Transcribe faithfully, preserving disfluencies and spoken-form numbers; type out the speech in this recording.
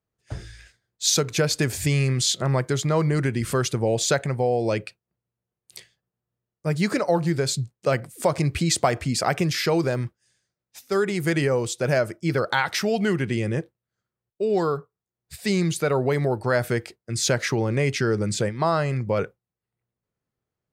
suggestive themes. I'm like, there's no nudity, first of all. Second of all, like, like you can argue this like fucking piece by piece. I can show them thirty videos that have either actual nudity in it or themes that are way more graphic and sexual in nature than say mine, but